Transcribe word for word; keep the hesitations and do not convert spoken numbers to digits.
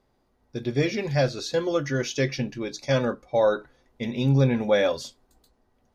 The division has a similar jurisdiction to its counterpart in England and Wales.